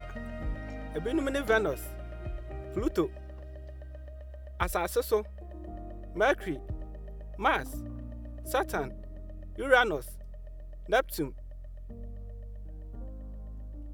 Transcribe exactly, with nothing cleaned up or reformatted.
ebinom ne Venus, Pluto, asase so, Mercury, Mars, Saturn, Uranus, Neptune,